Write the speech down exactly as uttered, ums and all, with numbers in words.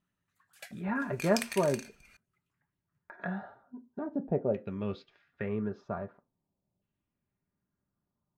Yeah, I guess like uh, not to pick like the most famous sci-fi.